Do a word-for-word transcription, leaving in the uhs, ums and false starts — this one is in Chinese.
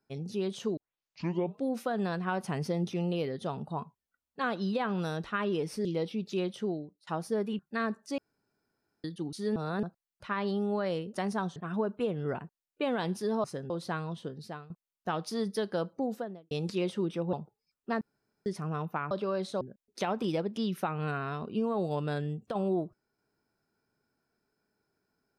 连接处这个部分呢，它会产生皲裂的状况。那一样呢，它也是的去接触潮湿的地，那这组织呢，它因为沾上水，它会变软，变软之后受伤损伤，导致这个部分的连接处就会，那是常常发就会受脚底的地方啊，因为我们动物